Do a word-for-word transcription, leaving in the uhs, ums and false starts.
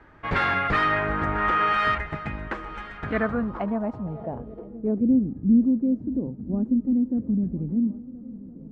여러분 안녕하십니까? 여기는 미국의 수도 워싱턴에서 보내드리는